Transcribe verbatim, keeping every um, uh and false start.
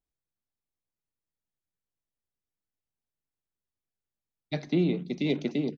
لا، كتير كتير كتير.